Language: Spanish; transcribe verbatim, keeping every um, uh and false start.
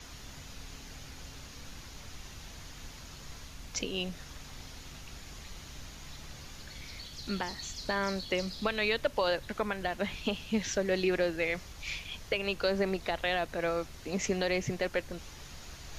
Sí, bastante. Bueno, yo te puedo recomendar solo libros de técnicos de mi carrera, pero si no eres intérprete